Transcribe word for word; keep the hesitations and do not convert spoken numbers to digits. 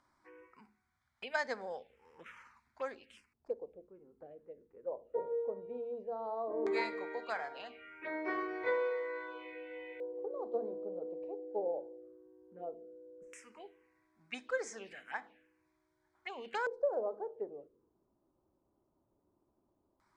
今でもこれ結構得意に歌えてるけど、この D 座を弦ここからね、この音に行くのって結構なすごくびっくりするじゃない？でも歌う人は分かってるわけ。